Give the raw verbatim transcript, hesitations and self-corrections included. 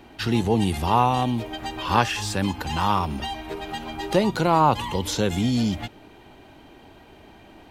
šli oni vám, až sem k nám. Tenkrát to se ví,